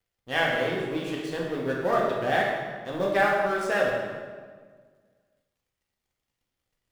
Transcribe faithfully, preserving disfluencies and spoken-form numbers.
Nowadays, we should simply record the pack and look out for a seven.